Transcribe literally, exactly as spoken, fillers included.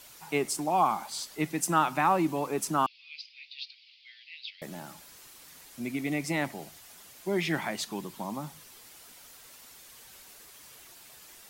it's lost. If it's not valuable, it's not lost. I just don't know where it is right now. Let me give you an example. Where's your high school diploma?